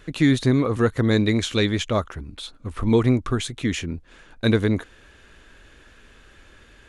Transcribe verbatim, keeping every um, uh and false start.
accused him of recommending slavish doctrines, of promoting persecution, and of